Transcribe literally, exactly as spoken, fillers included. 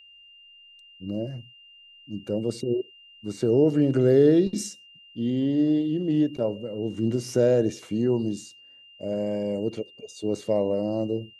né? Então você, você ouve em inglês e imita, ouvindo séries, filmes, é, outras pessoas falando.